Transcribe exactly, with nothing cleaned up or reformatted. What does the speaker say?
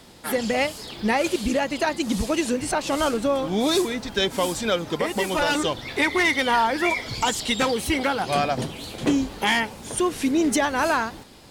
Zembe, naïti birati tati qui pourquoi tu zondi ça chona lozo. Oui oui, tu t'es fait aussi dans le kebab pour montation. Et puis que na, ils ont askida aussi ngala. Voilà. Hein, so fini ndiana là.